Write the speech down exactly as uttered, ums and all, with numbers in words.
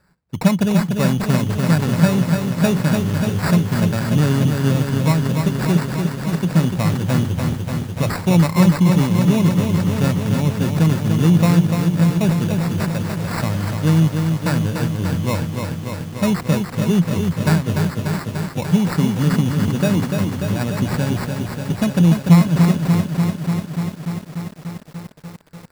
The company explains to us that the co-founders something about a million euros to provide the pictures of the ten-part event, plus former I C B and Warner Brothers executive and also Jonathan Levi and post-production specialist Simon Green, founder of Blue Rock. Hayes spoke to Rufus about the business, what he sees missing from today's reality shows, the company's partnership.